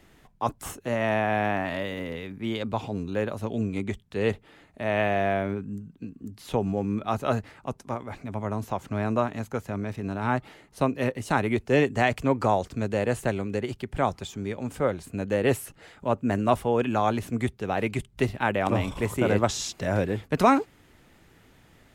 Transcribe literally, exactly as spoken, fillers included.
at eh, vi behandler altså, unge gutter eh, som om at, at, hva, hva var det han sa for noe igjen da? Jeg skal se om jeg finner det her. Sånn, eh, kjære gutter, det er ikke noe galt med dere selv om dere ikke prater så mye om følelsene deres, og at mennene får la liksom gutter være gutter, er det han oh, egentlig sier. Det er det verste jeg hører. Vet du hva?